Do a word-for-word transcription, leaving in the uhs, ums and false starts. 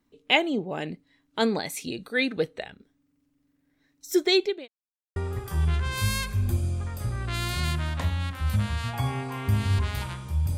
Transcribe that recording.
anyone unless he agreed with them. So they demanded.